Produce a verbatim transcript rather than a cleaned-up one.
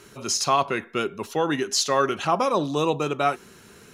this topic, but before we get started, how about a little bit about